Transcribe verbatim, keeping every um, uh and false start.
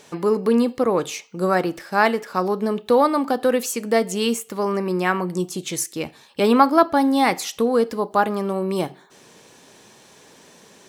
был бы не прочь», — говорит Халид холодным тоном, который всегда действовал на меня магнетически. Я не могла понять, что у этого парня на уме.